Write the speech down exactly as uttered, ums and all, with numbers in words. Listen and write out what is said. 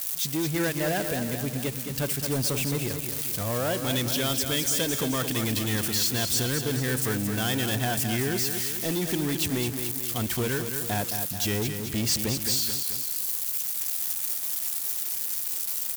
What you do here at NetApp, and if we can get in touch with you on social media. All right, my name's John Spanks, Technical Marketing Engineer for Snap Center. Been here for nine and a half years, and you can reach me on Twitter at J B Spanks.